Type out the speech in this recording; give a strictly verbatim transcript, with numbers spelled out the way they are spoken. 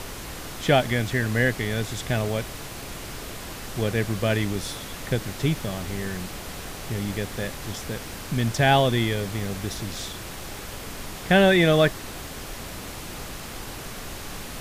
shotguns here in America. You know, this is kind of what what everybody was cut their teeth on here, and you know, you get that just that mentality of, you know, this is kind of, you know, like